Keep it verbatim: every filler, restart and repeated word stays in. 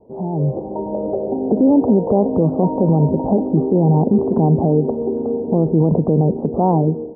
ten. If you want to adopt or foster one of the pets you see on our Instagram page, or if you want to donate supplies,